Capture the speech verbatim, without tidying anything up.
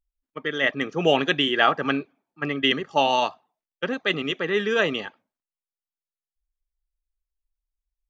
มันเป็นเรต หนึ่ง ชั่วโมงนี่ก็ดีแล้ว แต่มัน มันยังดีไม่พอ แล้วถ้าเป็นอย่างนี้ไปเรื่อย ๆ เนี่ย